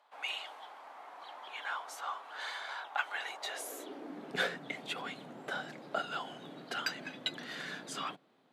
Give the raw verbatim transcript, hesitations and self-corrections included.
me, you know, so I'm really just enjoying the alone time. So I'm